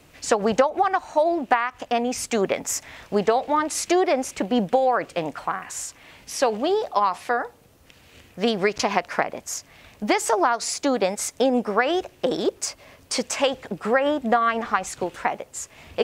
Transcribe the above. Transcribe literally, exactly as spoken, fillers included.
So we don't want to hold back any students. We don't want students to be bored in class. So we offer the Reach Ahead credits. This allows students in grade eight to take grade nine high school credits.